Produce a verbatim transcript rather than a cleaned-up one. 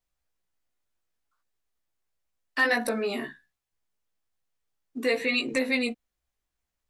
Anatomía. Defini- defini-